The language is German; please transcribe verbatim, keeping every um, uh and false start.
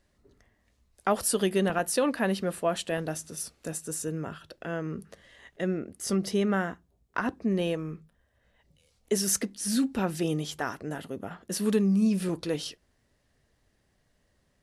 Auch zur Regeneration kann ich mir vorstellen, dass das, dass das Sinn macht. Ähm, ähm, zum Thema Abnehmen, ist, es gibt super wenig Daten darüber. Es wurde nie wirklich